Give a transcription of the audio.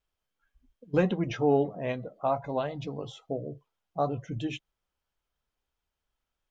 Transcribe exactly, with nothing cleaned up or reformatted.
Ledwidge Hall and Archelangelis Hall are the traditional